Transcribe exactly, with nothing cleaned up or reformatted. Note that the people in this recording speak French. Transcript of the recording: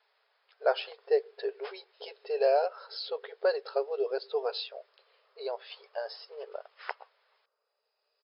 L'architecte Louis Quetelar s'occupa des travaux de restauration et en fit un cinéma.